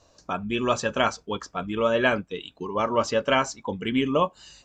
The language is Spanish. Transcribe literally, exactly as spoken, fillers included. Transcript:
expandirlo hacia atrás o expandirlo adelante y curvarlo hacia atrás y comprimirlo,